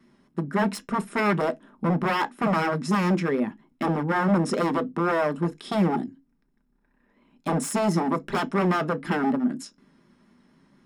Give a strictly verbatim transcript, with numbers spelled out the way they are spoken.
The Greeks preferred it when brought from Alexandria, and the Romans ate it boiled with cumin and seasoned with pepper and other condiments.